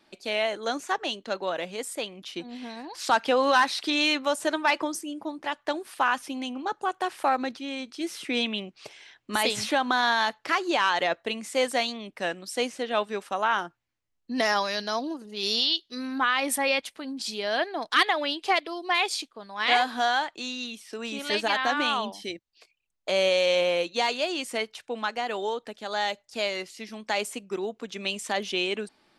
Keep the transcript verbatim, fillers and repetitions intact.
que é lançamento agora, recente. Uhum. Só que eu acho que você não vai conseguir encontrar tão fácil em nenhuma plataforma de, de streaming. Mas Sim. chama Kaiara, Princesa Inca. Não sei se você já ouviu falar. Não, eu não vi, mas aí é tipo indiano? Ah, não, Inca é do México, não é? Aham, isso, isso, que legal. Exatamente. É, e aí é isso, é tipo uma garota que ela quer se juntar a esse grupo de mensageiros